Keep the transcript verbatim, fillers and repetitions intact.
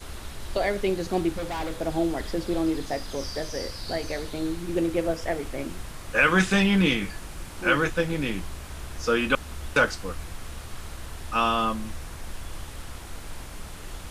So everything just gonna be provided for the homework since we don't need a textbook. That's it. Like everything, you're gonna give us everything. Everything you need. Mm-hmm. Everything you need. So you don't need a textbook. Um.